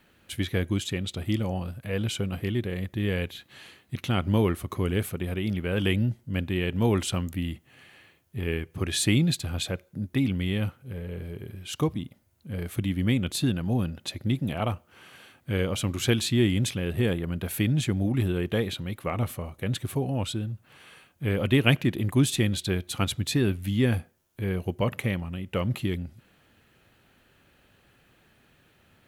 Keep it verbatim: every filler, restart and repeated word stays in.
Så vi skal have gudstjenester hele året, alle søn- og helligdage. Det er et, et klart mål for K L F, og det har det egentlig været længe, men det er et mål, som vi øh, på det seneste har sat en del mere øh, skub i, øh, fordi vi mener, at tiden er moden, teknikken er der, øh, og som du selv siger i indslaget her, jamen der findes jo muligheder i dag, som ikke var der for ganske få år siden. Øh, og det er rigtigt, en gudstjeneste transmitteret via øh, robotkameraerne i Domkirken,